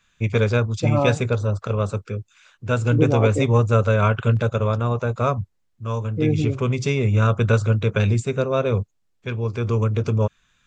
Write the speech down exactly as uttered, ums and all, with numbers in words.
कि फिर ऐसा पूछे कि हाँ। कैसे कर सा- करवा सकते हो। दस घंटे तो बिना वैसे के। ही बहुत ज्यादा है, आठ घंटा करवाना होता है काम। नौ घंटे हम्म की हम्म। शिफ्ट होनी चाहिए, यहाँ पे दस घंटे पहले ही से करवा रहे हो। फिर बोलते हो दो घंटे तो